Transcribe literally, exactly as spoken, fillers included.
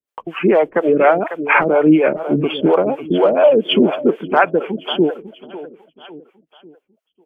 وفيها كاميرا حرارية وبالصورة وتشوف تتعدى فوق الصورة.